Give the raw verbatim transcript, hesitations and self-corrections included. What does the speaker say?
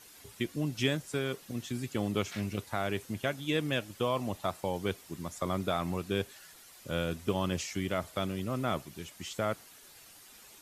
اون جنس اون چیزی که اون داشت اونجا تعریف میکرد یه مقدار متفاوت بود. مثلا در مورد دانشجویی رفتن و اینا نبودش، بیشتر